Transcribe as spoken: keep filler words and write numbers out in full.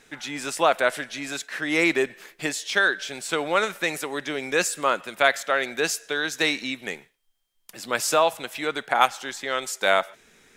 Jesus left, after Jesus created his church. And so one of the things that we're doing this month, in fact, starting this Thursday evening, is myself and a few other pastors here on staff